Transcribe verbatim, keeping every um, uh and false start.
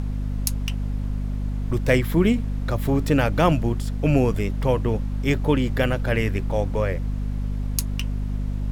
Rutaifuri kabuti na gumboots umuthi tondu ikuringana karethi kongoe.